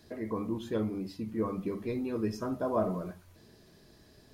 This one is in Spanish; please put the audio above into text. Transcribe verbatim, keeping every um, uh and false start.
que conduce al municipio antioqueño de Santa Bárbara.